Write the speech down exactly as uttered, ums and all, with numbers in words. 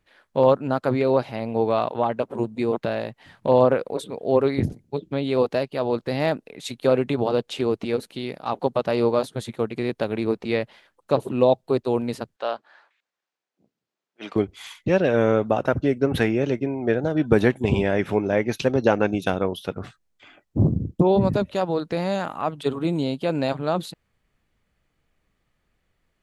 और ना कभी वो हैंग होगा, वाटर प्रूफ भी होता है। और उसमें और इस, उसमें ये होता है, क्या बोलते हैं, सिक्योरिटी बहुत अच्छी होती है उसकी, आपको पता ही होगा उसमें सिक्योरिटी कितनी तगड़ी होती है, उसका लॉक कोई तोड़ नहीं सकता। बिल्कुल। यार अ, बात आपकी एकदम सही है, लेकिन मेरा ना अभी बजट नहीं है आईफोन लायक, इसलिए मैं जाना नहीं चाह रहा हूँ उस तरफ। तो मतलब क्या बोलते हैं, आप जरूरी नहीं है कि आप नया, मतलब